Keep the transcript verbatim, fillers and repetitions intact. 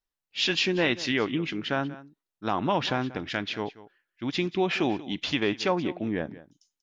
市区内即有英雄山、朗茂山等山丘，如今多数已辟为郊野公园。